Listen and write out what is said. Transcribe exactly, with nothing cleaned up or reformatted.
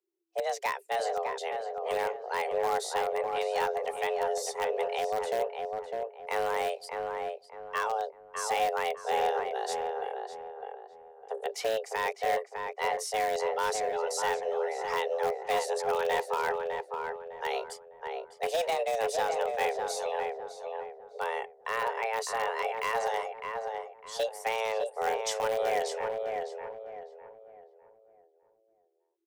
He just got physical, you know, like more so than any other defenders have been able to. And like, and like, I would say like the, the, the fatigue factor, that series in Boston going seven, had no business going that far. Like, like he didn't do themselves no favors, you know. But I, like I said, like as a as a Heat fan for twenty years, twenty years.